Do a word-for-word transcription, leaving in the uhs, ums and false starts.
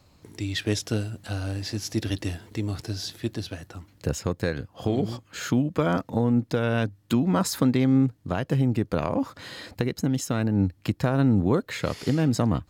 Die Schwester äh, ist jetzt die dritte, die macht das, führt das weiter. Das Hotel Hochschuber mhm. und äh, du machst von dem weiterhin Gebrauch. Da gibt es nämlich so einen Gitarrenworkshop, immer im Sommer.